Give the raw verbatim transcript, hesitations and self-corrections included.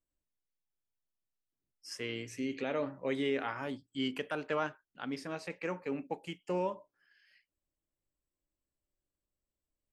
Sí, sí, claro. Oye, ay, ¿y qué tal te va? A mí se me hace, creo que un poquito,